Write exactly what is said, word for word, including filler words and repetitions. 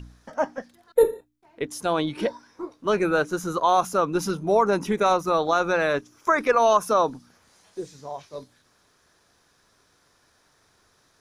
It's snowing. You can't. Look at this. This is awesome. This is more than two thousand eleven, and it's freaking awesome. This is awesome.